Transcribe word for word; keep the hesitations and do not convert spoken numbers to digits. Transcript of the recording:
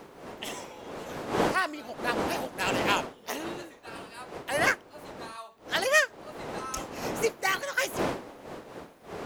ถ้ามีหกดาวให้หกดาวเลยครับอะไรนะอะไรนะสิบดาวก็ต้องให้สิบ